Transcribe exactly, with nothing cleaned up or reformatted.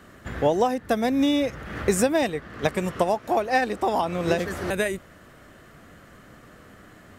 والله التمني الزمالك، لكن التوقع الاهلي طبعا. ولا ادائي